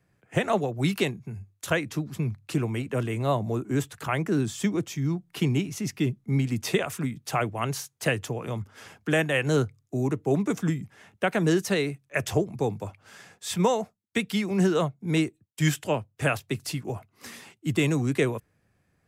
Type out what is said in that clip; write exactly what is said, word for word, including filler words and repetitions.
Hen over weekenden, tre tusind kilometer længere mod øst, krænkede syvogtyve kinesiske militærfly Taiwans territorium. Blandt andet otte bombefly, der kan medtage atombomber. Små begivenheder med dystre perspektiver. I denne udgave